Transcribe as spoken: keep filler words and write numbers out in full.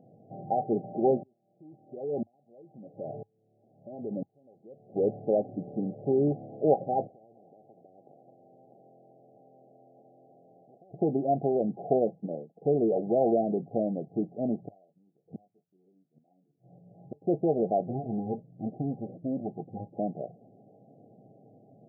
offers gorgeous two-stereo modulation effects and an internal dip switch selects between true or high quality muffled background. For the Emperor and Chorus mode, clearly a well-rounded tone that suits any style of music, not just the eighties and nineties. Let's switch over to vibrato mode and change the speed with the top tempo.